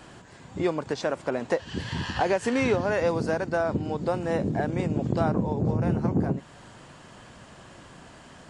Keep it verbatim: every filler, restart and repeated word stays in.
iyo marti sharaf kaleente agaasimihii hore ee wasaaradda mudane Amiin Mukhtaar oo ugu horeen halkan